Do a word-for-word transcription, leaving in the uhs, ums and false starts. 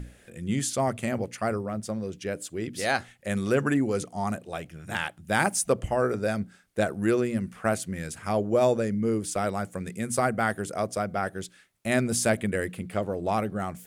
And you saw Campbell try to run some of those jet sweeps. Yeah. And Liberty was on it like that. That's the part of them that really impressed me, is how well they move sideline from the inside backers, outside backers, and the secondary can cover a lot of ground